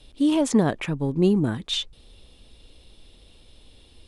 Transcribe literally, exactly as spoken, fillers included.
He has not troubled me much.